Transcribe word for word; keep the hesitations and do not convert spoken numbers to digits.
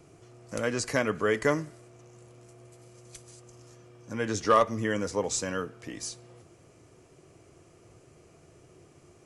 And I just kind of break them. And I just drop them here in this little center piece.